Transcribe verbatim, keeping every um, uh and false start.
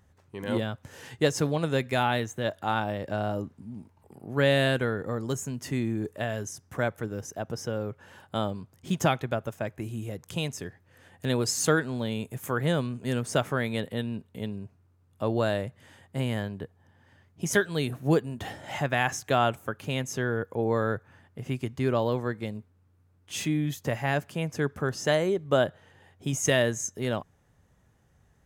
you know? Yeah. Yeah, so one of the guys that I uh, read or, or listened to as prep for this episode, um, he talked about the fact that he had cancer. And it was certainly, for him, you know, suffering in, in, in a way. And he certainly wouldn't have asked God for cancer, or if he could do it all over again, choose to have cancer per se. But he says, you know,